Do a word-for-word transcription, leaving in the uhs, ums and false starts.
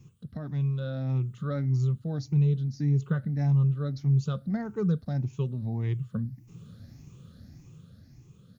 Department uh, Drugs Enforcement Agency is cracking down on drugs from South America. They plan to fill the void from